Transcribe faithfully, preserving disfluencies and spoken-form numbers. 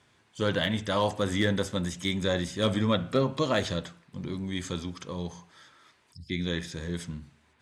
sollte eigentlich darauf basieren, dass man sich gegenseitig, ja, wie du mal be- bereichert und irgendwie versucht auch, sich gegenseitig zu helfen.